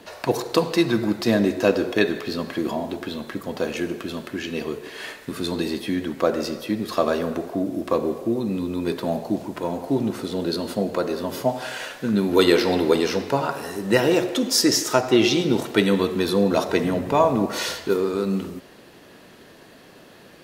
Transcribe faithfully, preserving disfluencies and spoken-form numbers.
Pour tenter de goûter un état de paix de plus en plus grand, de plus en plus contagieux, de plus en plus généreux. Nous faisons des études ou pas des études, nous travaillons beaucoup ou pas beaucoup, nous nous mettons en couple ou pas en couple, nous faisons des enfants ou pas des enfants, nous voyageons ou nous voyageons pas. Derrière toutes ces stratégies, nous repeignons notre maison ou ne la repeignons pas, nous... Euh, nous